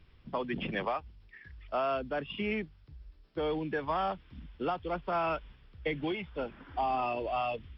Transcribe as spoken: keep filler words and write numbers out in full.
sau de cineva, dar și undeva latura asta egoistă a, a